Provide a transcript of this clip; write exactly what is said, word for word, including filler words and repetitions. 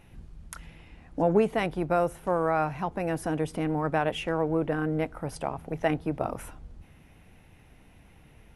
Well, we thank you both for uh, helping us understand more about it. Cheryl Wu Dunn, Nick Kristof, we thank you both.